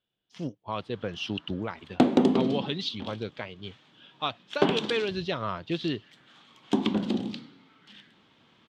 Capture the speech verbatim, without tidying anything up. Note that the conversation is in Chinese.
赋啊这本书读来的啊，我很喜欢这个概念啊。三元悖论是这样啊，就是